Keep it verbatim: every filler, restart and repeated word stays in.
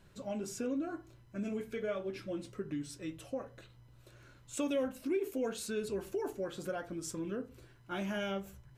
on the cylinder, and then we figure out which ones produce a torque. So there are three forces, or four forces that act on the cylinder. I have